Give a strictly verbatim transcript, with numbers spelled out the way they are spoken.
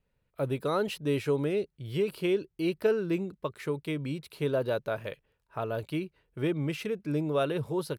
अधिकांश देशों में, ये खेल एकल लिंग पक्षों के बीच खेला जाता है, हालाँकि वे मिश्रित लिंग वाले हो सकते हैं।